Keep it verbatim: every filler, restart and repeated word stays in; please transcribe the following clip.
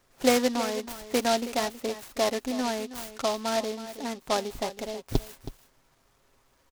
flavonoids, phenolic acids, carotenoids, coumarins, and polysaccharides.